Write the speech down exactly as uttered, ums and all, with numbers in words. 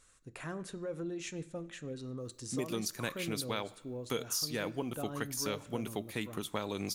The counter-revolutionary functionaries are the most dishonest Midlands connection as well. But yeah, wonderful cricketer, wonderful keeper as well, and